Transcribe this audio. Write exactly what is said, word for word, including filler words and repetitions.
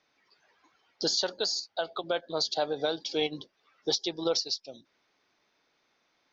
The circus acrobat must have a well-trained vestibular system.